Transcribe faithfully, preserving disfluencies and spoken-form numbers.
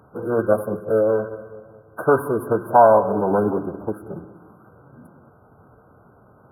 iridescent air, curses her child in the language of Christians.